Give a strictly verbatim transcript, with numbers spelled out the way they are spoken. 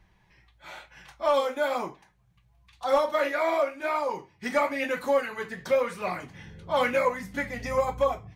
Oh no! I hope I, oh no! He got me in the corner with the clothesline. Oh no, he's picking you up up.